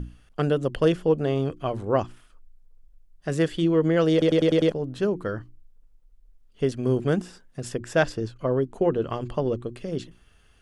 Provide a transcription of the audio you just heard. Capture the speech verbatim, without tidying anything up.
under the playful name of Ruff, as if he were merely a joker. His movements and successes are recorded on public occasions.